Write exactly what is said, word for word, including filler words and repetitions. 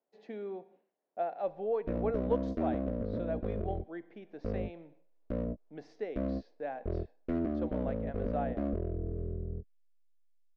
to uh, avoid and what it looks like so that we won't repeat the same mistakes that someone like Amaziah